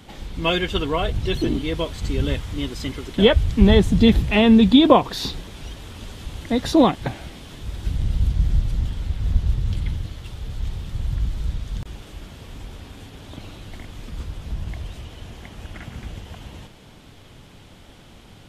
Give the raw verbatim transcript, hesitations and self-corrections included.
Motor to the right, diff and gearbox to your left, near the centre of the car. Yep, and there's the diff and the gearbox. Excellent.